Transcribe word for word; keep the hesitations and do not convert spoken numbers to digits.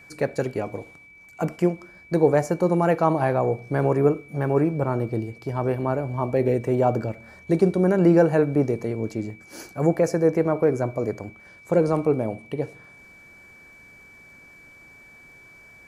Capture किया करो। अब क्यों? देखो वैसे तो तुम्हारे काम आएगा वो मेमोरेबल मेमोरी बनाने के लिए कि हाँ भाई हमारे वहाँ पे गए थे यादगार, लेकिन तुम्हें ना लीगल हेल्प भी देते हैं वो चीज़ें। अब वो कैसे देती है मैं आपको एग्जांपल देता हूँ। फॉर एग्जांपल मैं हूँ, ठीक है,